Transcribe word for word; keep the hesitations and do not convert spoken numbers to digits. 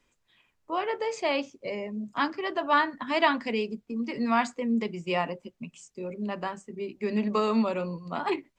Bu arada şey, e, Ankara'da ben her Ankara'ya gittiğimde üniversitemi de bir ziyaret etmek istiyorum. Nedense bir gönül bağım var onunla.